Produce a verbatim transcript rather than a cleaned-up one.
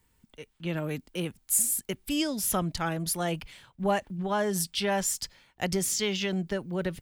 you know, it it's it feels sometimes like what was just a decision that would have